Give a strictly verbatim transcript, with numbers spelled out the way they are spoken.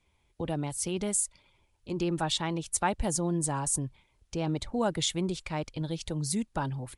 oder Mercedes, in dem wahrscheinlich zwei Personen saßen, der mit hoher Geschwindigkeit in Richtung Südbahnhof